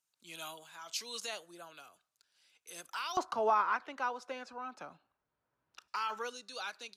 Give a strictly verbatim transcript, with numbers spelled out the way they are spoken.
You know, how true is that? We don't know. If I was Kawhi, I think I would stay in Toronto. I really do. I think